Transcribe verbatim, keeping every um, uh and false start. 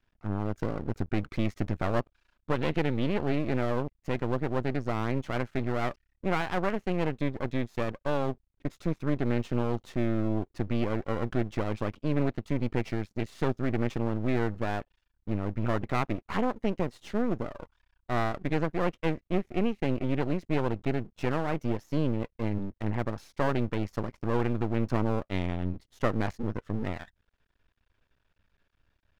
Uh, that's a that's a big piece to develop. But they can immediately, you know, take a look at what they designed, try to figure out. You know, I, I read a thing that a dude a dude said, oh, it's too three-dimensional to to be a, a good judge. Like, even with the two D pictures, it's so three-dimensional and weird that, you know, it'd be hard to copy. I don't think that's true, though. Uh, because I feel like, if, if anything, you'd at least be able to get a general idea seeing it and, and have a starting base to, like, throw it into the wind tunnel and start messing with it from there.